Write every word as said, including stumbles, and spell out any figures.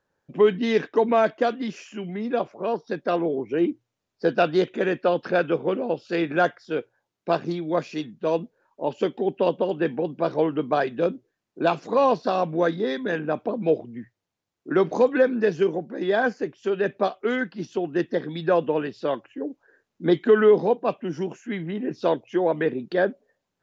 On peut dire comme un caniche soumis, la France s'est allongée, c'est-à-dire qu'elle est en train de relancer l'axe Paris-Washington en se contentant des bonnes paroles de Biden. La France a aboyé, mais elle n'a pas mordu. Le problème des Européens, c'est que ce n'est pas eux qui sont déterminants dans les sanctions, mais que l'Europe a toujours suivi les sanctions américaines